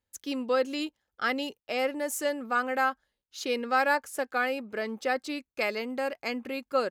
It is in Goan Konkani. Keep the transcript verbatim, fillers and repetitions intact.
किंबर्ली आनी एरनसन वांगडा शेनवाराक सकाळीं ब्रंचाची कॅलेंडर एंट्री कर